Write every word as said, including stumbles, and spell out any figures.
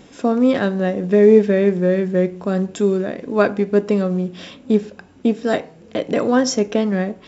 for me I'm like very very very very 关注 like what people think of me if if like at that one second right